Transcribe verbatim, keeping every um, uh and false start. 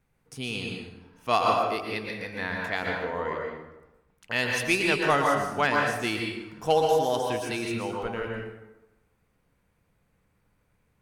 team in, in that category. And speaking of Carson Wentz, the Colts lost their season opener